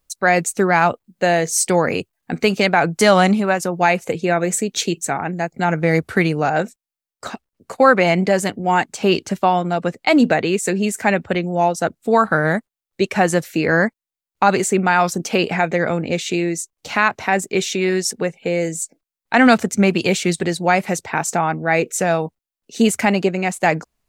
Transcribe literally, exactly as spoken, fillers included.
spreads throughout the story. I'm thinking about Dylan, who has a wife that he obviously cheats on. That's not a very pretty love. C- Corbin doesn't want Tate to fall in love with anybody, so he's kind of putting walls up for her because of fear. Obviously, Miles and Tate have their own issues. Cap has issues with his, I don't know if it's maybe issues, but his wife has passed on, right? So he's kind of giving us that